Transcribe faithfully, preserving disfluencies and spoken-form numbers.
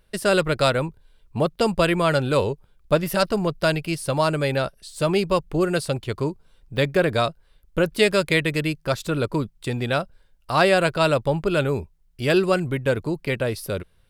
ఆదేశాల ప్రకారం మొత్తం పరిమాణంలో పది శాతం మొత్తానికి సమానమైన సమీప పూర్ణ సంఖ్యకు దగ్గరగా ప్రత్యేక కేటగిరీ కస్టర్లకు చెందిన ఆయా రకాల పంపులను ఎల్ వన్ బిడ్డర్కు కేటాయిస్తారు.